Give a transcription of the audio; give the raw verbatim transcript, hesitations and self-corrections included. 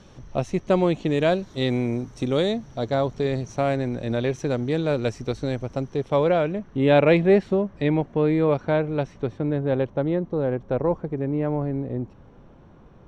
Así estamos en general en Chiloé. Acá ustedes saben, en, en Alerce también la, la situación es bastante favorable, y a raíz de eso hemos podido bajar las situaciones de alertamiento, de alerta roja que teníamos en, en